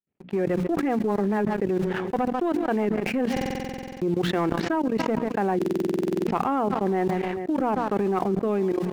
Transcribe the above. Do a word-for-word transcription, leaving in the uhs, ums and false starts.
puheenvuoronäyttelyyn ovat tuottaneet Helsingin museon Sauli Seppälä ja Aaltonen. Kuraattorina on toiminut